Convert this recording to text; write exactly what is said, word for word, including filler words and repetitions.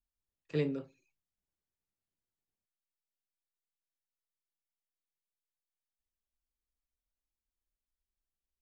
Qué lindo.